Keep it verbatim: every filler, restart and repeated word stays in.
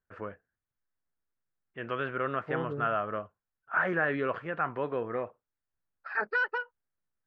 fue. Y entonces, bro, no hacíamos Joder. nada, bro. Ay, la de biología tampoco, bro.